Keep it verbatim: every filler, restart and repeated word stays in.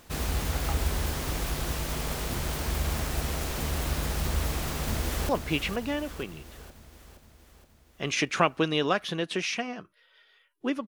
We'll impeach him again if we need to. And should Trump win the election, it's a sham. We've